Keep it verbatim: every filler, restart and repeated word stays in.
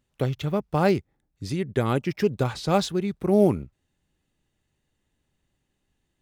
تۄہہ چھوا پے ز یہ ڈھانچہٕ چھ دہَ ساس ؤری پرٛون؟